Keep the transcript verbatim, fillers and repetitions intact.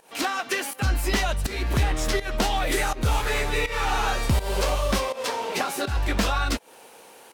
Klar distanziert, die Brettspielboys, wir haben dominiert. Kassel hat gebrannt.